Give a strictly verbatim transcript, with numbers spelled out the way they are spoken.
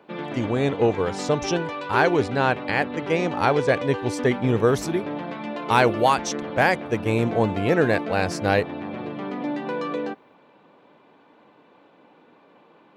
the win over Assumption. I was not at the game. I was at Nicholls State University. I watched back the game on the internet last night.